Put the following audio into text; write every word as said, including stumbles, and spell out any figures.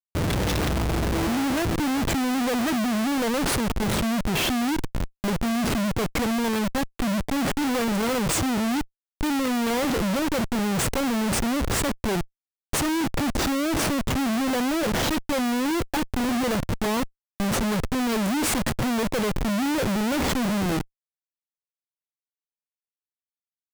l'Union européenne utilisait la Russie pour son Chine. Le pays subit actuellement l'impact du conflit voisin en Syrie, témoignage d'un Afghanistan de Monseigneur Sapé. Ces mille chrétiens sont tués violemment chaque année à cause de la foi. Monseigneur Tonazi s'exprimait à la tribune des Nations Unies.